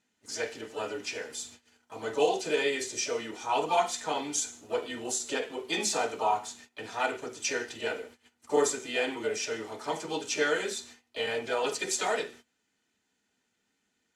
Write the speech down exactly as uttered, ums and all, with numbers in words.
executive leather chairs. Uh, my goal today is to show you how the box comes, what you will get inside the box, and how to put the chair together. Of course, at the end, we're going to show you how comfortable the chair is, and uh, let's get started.